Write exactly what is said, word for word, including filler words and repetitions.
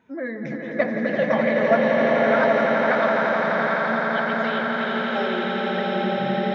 มึงแต่มึงไม่เคยบอกให้รู้ว่า